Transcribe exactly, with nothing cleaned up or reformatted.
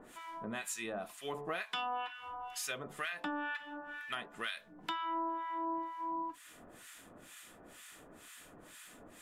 And that's the uh, fourth fret, seventh fret, ninth fret.